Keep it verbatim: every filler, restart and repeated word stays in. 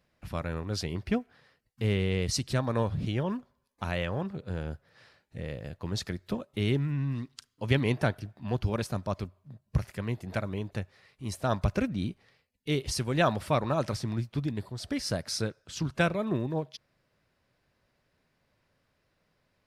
fare un esempio, e si chiamano Aeon, Aeon eh, eh, come scritto, e mh, ovviamente anche il motore è stampato praticamente interamente in stampa tre D, e se vogliamo fare un'altra similitudine con SpaceX, sul Terran uno